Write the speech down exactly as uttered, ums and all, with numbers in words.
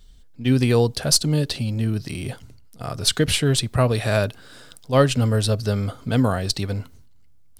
knew the Old Testament. He knew the uh, the scriptures. He probably had large numbers of them memorized even.